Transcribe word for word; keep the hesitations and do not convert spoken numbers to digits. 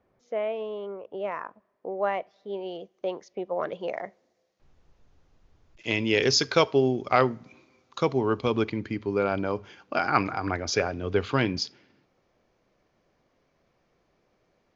saying, yeah, what he thinks people want to hear. And yeah, it's a couple, I, couple of Republican people that I know. Well, I'm, I'm not gonna say I know, they're friends.